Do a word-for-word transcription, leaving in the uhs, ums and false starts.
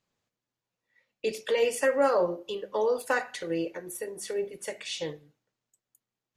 It plays a role in olfactory and sensory detection.